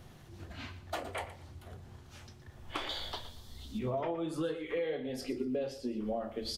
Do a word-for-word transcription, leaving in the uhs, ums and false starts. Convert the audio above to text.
You always let your arrogance get the best of you, Marcus.